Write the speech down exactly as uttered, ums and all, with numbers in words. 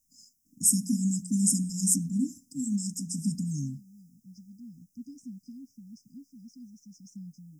Você quer uma coisa mais bruta ou mais individual? Individual. Porque assim, o que eu faço, eu faço exercício assim de